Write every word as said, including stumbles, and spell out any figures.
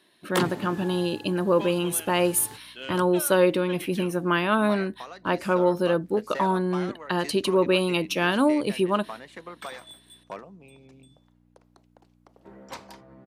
for another company in the wellbeing space and also doing a few things of my own. I co-authored a book on uh, teacher wellbeing, a journal. If you want to